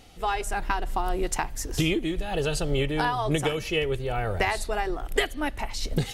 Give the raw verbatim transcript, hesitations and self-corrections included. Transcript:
Advice on how to file your taxes. Do you do that? Is that something you do? All Negotiate time. With the I R S? That's what I love. That's my passion.